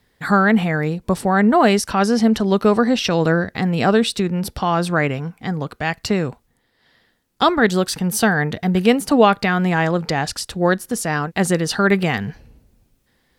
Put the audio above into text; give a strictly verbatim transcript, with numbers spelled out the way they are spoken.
her and Harry, before a noise causes him to look over his shoulder and the other students pause writing and look back too. Umbridge looks concerned and begins to walk down the aisle of desks towards the sound as it is heard again.